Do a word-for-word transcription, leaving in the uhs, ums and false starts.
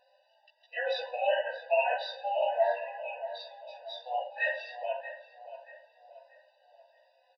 Here is a boy with five small gardening knives, two small pins, one in, one in, one in.